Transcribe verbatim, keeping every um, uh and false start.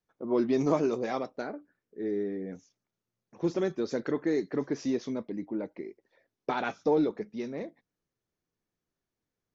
volviendo a lo de Avatar, eh, justamente, o sea, creo que, creo que sí es una película que para todo lo que tiene,